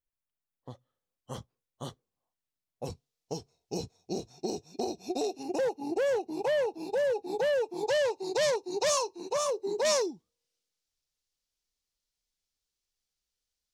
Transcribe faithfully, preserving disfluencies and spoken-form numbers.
あ、あ、あ、お、お、お、お、お、お、お、お、お、お、お、お、